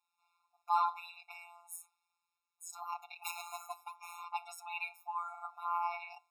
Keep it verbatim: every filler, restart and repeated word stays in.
The body is still happening. I'm just waiting for my